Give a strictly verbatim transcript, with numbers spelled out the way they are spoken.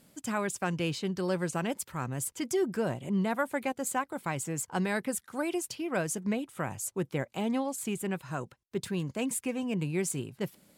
The Towers Foundation delivers on its promise to do good and never forget the sacrifices America's greatest heroes have made for us with their annual Season of Hope. Between Thanksgiving and New Year's Eve, the